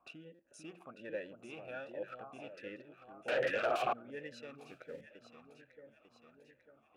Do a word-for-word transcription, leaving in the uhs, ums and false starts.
zielt von ihrer Idee her auf Stabilität und eine kontinuierliche Entwicklung.